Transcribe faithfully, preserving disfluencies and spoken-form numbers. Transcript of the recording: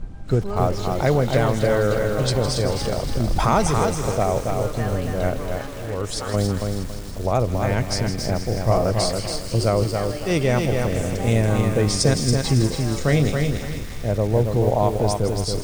Good positive. I went down there, I'm just going to say I was positive about looking at or selling a lot of Macs and Apple products. I was a big Apple fan, and they sent me to training at a local office that was